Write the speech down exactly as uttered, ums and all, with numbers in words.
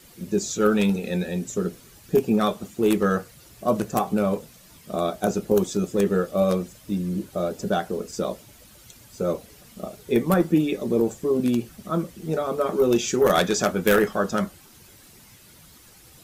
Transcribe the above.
discerning and, and sort of picking out the flavor of the top note uh, as opposed to the flavor of the uh, tobacco itself. So uh, it might be a little fruity. I'm, you know, I'm not really sure. I just have a very hard time